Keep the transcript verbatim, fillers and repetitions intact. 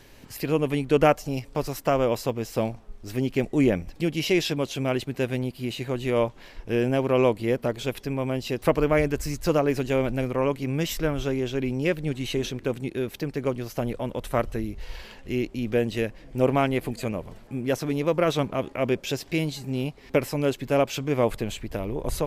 Stwierdzono wynik dodatni, pozostałe osoby są z wynikiem ujemnym. W dniu dzisiejszym otrzymaliśmy te wyniki, jeśli chodzi o neurologię, także w tym momencie trwa podejmowanie decyzji, co dalej z oddziałem neurologii. Myślę, że jeżeli nie w dniu dzisiejszym, to w, w tym tygodniu zostanie on otwarty i, i, i będzie normalnie funkcjonował. Ja sobie nie wyobrażam, aby przez pięć dni personel szpitala przebywał w tym szpitalu.